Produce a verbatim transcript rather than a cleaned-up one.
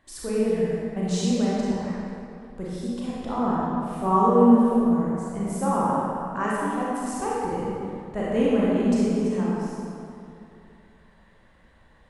persuaded her, and she went back. But he kept on following the foreigners, and saw, as he had suspected, that they went into his house.